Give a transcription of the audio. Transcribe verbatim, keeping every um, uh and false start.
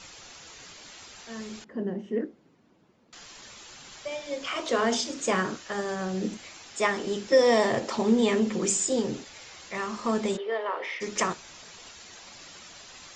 嗯，可能是。但是它主要是讲，嗯，讲一个童年不幸，然后的一个老师长